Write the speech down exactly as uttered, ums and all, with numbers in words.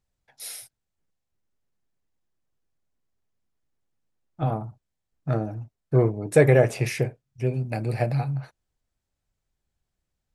啊，嗯，不不不，再给点提示，我觉得难度太大了。